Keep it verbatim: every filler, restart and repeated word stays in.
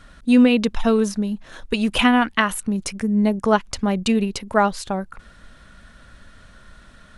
You may depose me, but you cannot ask me to neglect my duty to Graustark.